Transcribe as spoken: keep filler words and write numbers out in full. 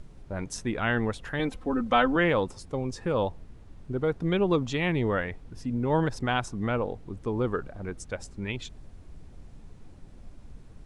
Thence the iron was transported by rail to Stones Hill, and about the middle of January, this enormous mass of metal was delivered at its destination.